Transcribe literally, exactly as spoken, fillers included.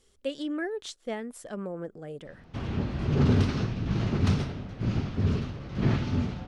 They emerged thence a moment later.